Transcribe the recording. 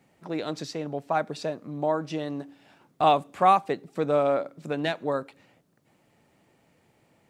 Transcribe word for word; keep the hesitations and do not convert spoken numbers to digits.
unsustainable five percent margin of profit for the for the network.